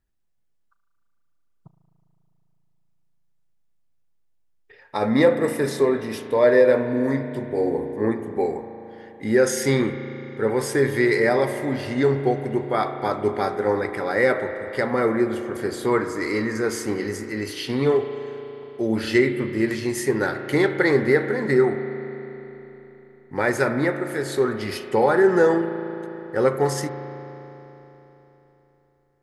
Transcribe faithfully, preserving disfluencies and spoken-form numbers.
A minha professora de história era muito boa, muito boa. E assim, para você ver, ela fugia um pouco do, pa- pa- do padrão naquela época, porque a maioria dos professores, eles assim, eles, eles tinham o jeito deles de ensinar. Quem aprender, aprendeu. Mas a minha professora de história, não. Ela conseguia.